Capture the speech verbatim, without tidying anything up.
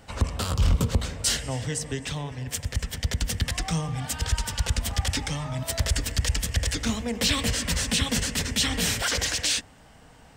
No, he's be coming, coming, coming, coming, jump, jump, jump.